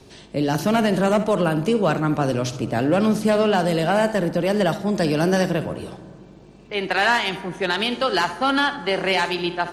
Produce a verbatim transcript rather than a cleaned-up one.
En la zona de entrada por la antigua rampa del hospital. Lo ha anunciado la delegada territorial de la Junta, Yolanda de Gregorio. Entrará en funcionamiento la zona de rehabilitación.